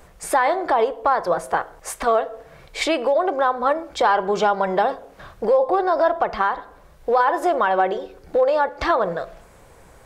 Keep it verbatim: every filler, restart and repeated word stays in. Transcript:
सायंकाळी पाच वाजता. स्थळ श्री गोंड ब्राह्मण चारभुजा मंडळ, गोकुळनगर पठार, वारजे माळवाडी, पुणे अठ्ठावन्न.